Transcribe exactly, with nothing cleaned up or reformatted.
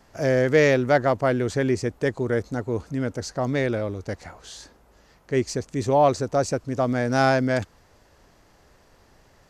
veel väga palju selliseid tegureid, nagu nimetaks ka meeleolutegevus. Kõik sest visuaalsed asjad, mida me näeme,